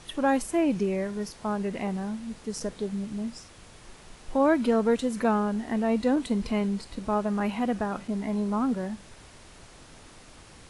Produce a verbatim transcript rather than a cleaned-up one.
"That's what I say, dear," responded Anna, with deceptive neatness. "Poor Gilbert is gone, and I don't intend to bother my head about him any longer."